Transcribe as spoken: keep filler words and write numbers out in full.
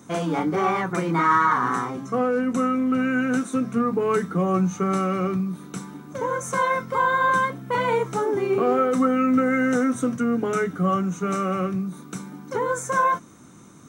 And every night I will listen to my conscience. To serve God faithfully I will listen to my conscience. To serve